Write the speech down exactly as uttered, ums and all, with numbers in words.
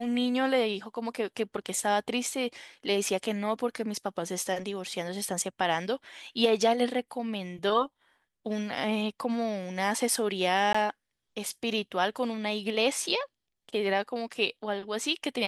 un niño le dijo como que, que porque estaba triste, le decía que no, porque mis papás se están divorciando, se están separando, y ella le recomendó un, eh, como una asesoría espiritual con una iglesia, que era como que, o algo así, que tenía